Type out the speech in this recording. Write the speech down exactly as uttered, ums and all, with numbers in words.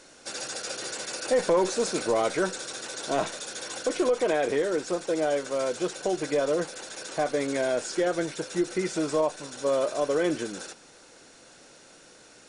Hey folks, this is Roger. Uh, what you're looking at here is something I've uh, just pulled together, having uh, scavenged a few pieces off of uh, other engines.